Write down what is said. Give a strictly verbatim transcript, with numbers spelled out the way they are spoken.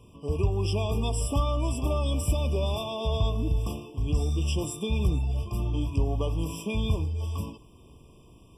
Ruže na stolu s brojem sedam, ljubić uz dim i ljubavni film.